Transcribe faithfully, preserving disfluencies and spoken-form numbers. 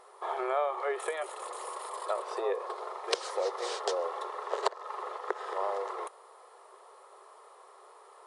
I don't know. What are you seeing? I don't see it. Big soaking as well.